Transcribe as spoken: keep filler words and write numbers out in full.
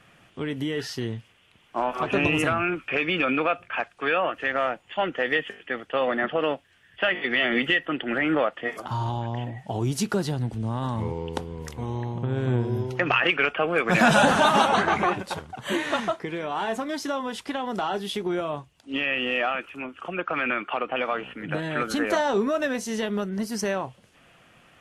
우리 니엘 씨. 어, 저희랑 데뷔 연도가 같고요. 제가 처음 데뷔했을 때부터 그냥 서로 시작이 그냥 의지했던 동생인 것 같아요. 아, 네. 어, 의지까지 하는구나. 오. 오. 네. 그냥 말이 그렇다고요, 그냥. 그렇죠. 그래요. 아, 성현 씨도 한번 슈키라 한번 나와주시고요. 예, 예. 아, 지금 컴백하면은 바로 달려가겠습니다. 네. 불러주세요. 진짜 응원의 메시지 한번 해주세요.